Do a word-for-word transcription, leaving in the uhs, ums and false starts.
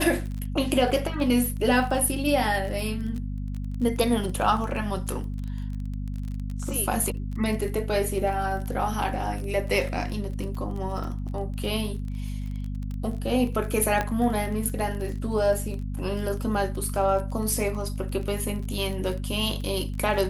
Y creo que también es la facilidad de, de tener un trabajo remoto. Sí. Fácilmente te puedes ir a trabajar a Inglaterra y no te incomoda. Ok, ok, porque esa era como una de mis grandes dudas y en los que más buscaba consejos, porque pues entiendo que, eh, claro,